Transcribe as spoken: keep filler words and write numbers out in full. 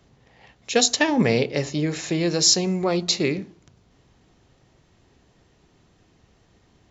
Just tell me if you feel the same way too.